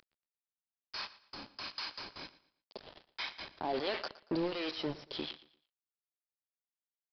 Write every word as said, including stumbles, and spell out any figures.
Олег Двуреченский.